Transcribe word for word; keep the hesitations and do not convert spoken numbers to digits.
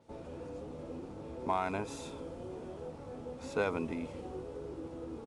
minus seventy